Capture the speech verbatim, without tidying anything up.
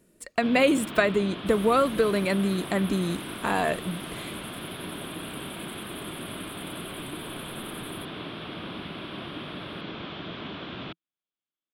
amazed by the, the world building and the and the uh,